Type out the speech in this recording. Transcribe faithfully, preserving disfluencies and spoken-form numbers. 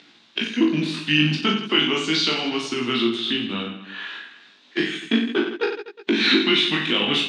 Um fino, depois vocês chamam uma cerveja de fino, não é? Mas porquê? Mas